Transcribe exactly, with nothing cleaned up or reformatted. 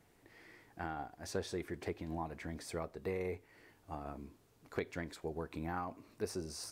uh, especially if you're taking a lot of drinks throughout the day, um, quick drinks while working out. This is